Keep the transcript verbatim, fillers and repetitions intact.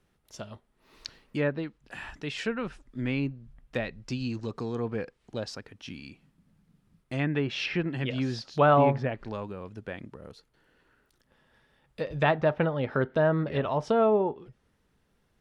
So, yeah, they they should have made that D look a little bit less like a G. And they shouldn't have yes. used well, the exact logo of the Bang Bros. That definitely hurt them. Yeah. It also